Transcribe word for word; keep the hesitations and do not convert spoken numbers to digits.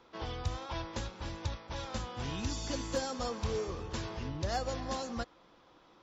You can tell my world, you never was my